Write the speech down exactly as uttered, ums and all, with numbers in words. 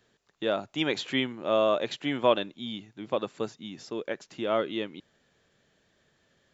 Yeah, Team Extreme, uh, Extreme without an E, without the first E, so X T R E M E.